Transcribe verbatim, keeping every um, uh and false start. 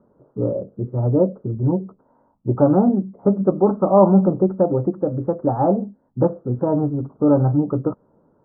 في الشهادات في البنوك. وكمان حتة البورصة اه ممكن تكسب وتكسب بشكل عالي، بس فيها نسبة خطورة انك ممكن تخسر